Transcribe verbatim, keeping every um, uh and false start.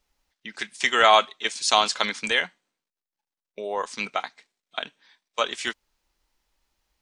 you could figure out if the sound is coming from there or from the back, right? But if you're